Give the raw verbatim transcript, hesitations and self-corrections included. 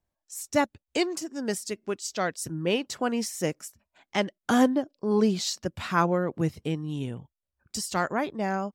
Step into the Mystic, which starts May twenty-sixth, and unleash the power within you. To start right now,